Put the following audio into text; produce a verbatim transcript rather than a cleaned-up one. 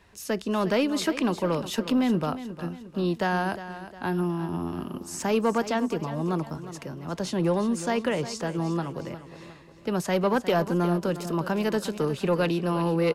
先のだいぶ初期の頃、初期メンバーにいた、あのー、サイババちゃんっていうまあ女の子なんですけどね、私のよんさいくらい下の女の子で、で、まあ、サイババっていうあだ名の通り、ちょっとまあ髪型ちょっと広がりの上、